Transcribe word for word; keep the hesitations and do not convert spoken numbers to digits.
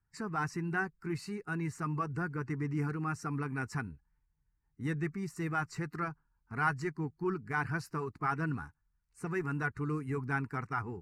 बासिन्दा कृषि अनि सम्बद्ध गतिविधिहरूमा संलग्न छन्। यद्यपि सेवा क्षेत्र राज्यको कुल गार्हस्थ उत्पादनमा सबैभन्दा ठुलो योगदानकर्ता हो।